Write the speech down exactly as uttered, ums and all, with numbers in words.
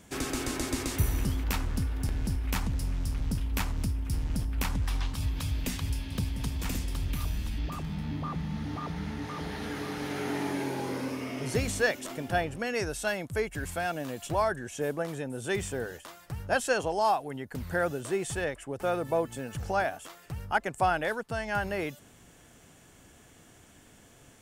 The Z six contains many of the same features found in its larger siblings in the Z series. That says a lot when you compare the Z six with other boats in its class. I can find everything I need